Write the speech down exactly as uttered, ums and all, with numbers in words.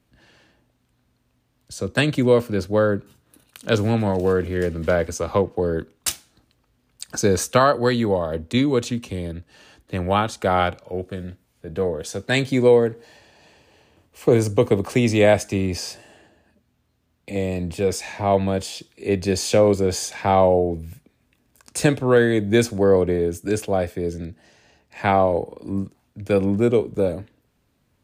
So thank you, Lord, for this word. There's one more word here in the back. It's a hope word. It says, start where you are. Do what you can. Then watch God open the door. So thank you, Lord, for this book of Ecclesiastes and just how much it just shows us how temporary this world is, this life is, and how the little, the